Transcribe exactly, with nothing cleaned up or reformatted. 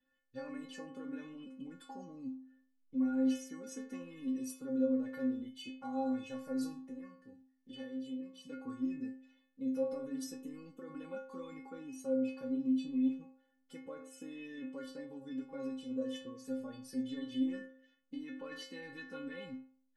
realmente é um problema muito comum. Mas se você tem esse problema da canelite ah, já faz um tempo, já é diante da corrida, então talvez você tenha um problema crônico aí, sabe, de canelite mesmo, que pode ser, pode estar envolvido com as atividades que você faz no seu dia a dia e pode ter a ver também